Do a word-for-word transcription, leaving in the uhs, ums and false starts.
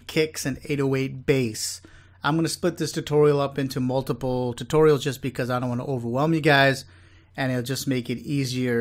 kicks and eight oh eight bass. I'm going to split this tutorial up into multiple tutorials just because I don't want to overwhelm you guys, and it'll just make it easier